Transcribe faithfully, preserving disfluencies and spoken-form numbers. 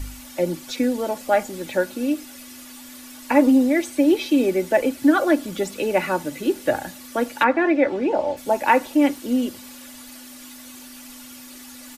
and two little slices of turkey, I mean, you're satiated, but it's not like you just ate a half a pizza. Like, I gotta get real. Like, I can't eat